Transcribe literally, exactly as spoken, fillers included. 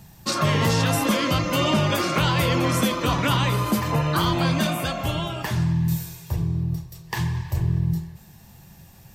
Щаслива буде, грай, музико, грай, а мене